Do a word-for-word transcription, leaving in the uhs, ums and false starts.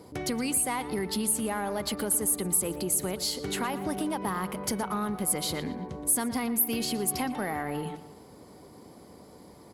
To reset your G C R electrical system safety switch, try flicking it back to the on position. Sometimes the issue is temporary.